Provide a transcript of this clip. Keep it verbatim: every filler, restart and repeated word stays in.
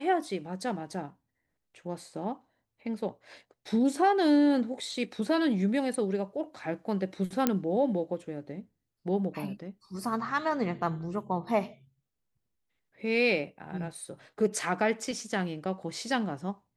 해야지. 맞아, 맞아. 좋았어. 행성. 부산은 혹시, 부산은 유명해서 우리가 꼭 갈 건데, 부산은 뭐 먹어줘야 돼? 뭐 먹어야 아이, 돼? 부산 하면은 일단 무조건 회. 회, 응. 알았어. 그 자갈치 시장인가? 그 시장 가서?